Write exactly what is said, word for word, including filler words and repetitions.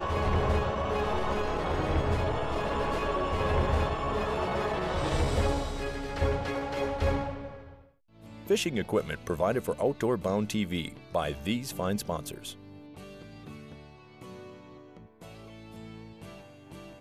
Fishing equipment provided for Outdoor Bound T V by these fine sponsors.